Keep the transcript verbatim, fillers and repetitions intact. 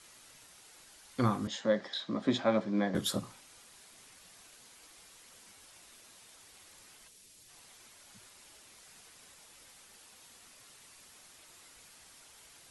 لا مش فاكر، مفيش حاجة في دماغي بصراحة.